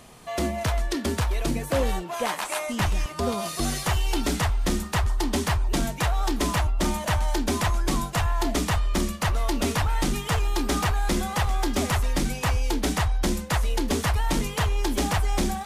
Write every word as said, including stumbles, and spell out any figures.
El castigador.